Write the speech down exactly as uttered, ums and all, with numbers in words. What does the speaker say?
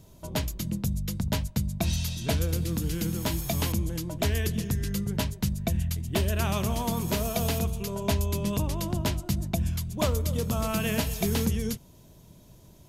Your body to you.